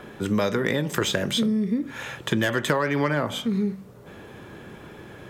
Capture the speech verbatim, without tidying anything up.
his mother and for Samson, mm-hmm. to never tell anyone else. Mm-hmm.